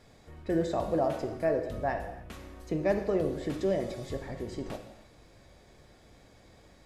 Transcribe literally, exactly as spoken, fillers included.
这就少不了井盖的存在。井盖的作用是遮掩城市排水系统。